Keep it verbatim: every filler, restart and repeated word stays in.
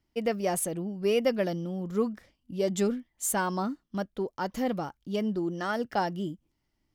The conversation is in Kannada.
ವೇದವ್ಯಾಸರು ವೇದಗಳನ್ನು ಋಗ್, ಯಜುರ್, ಸಾಮ ಮತ್ತು ಅಥರ್ವ ಎಂದು ನಾಲ್ಕಾಗಿ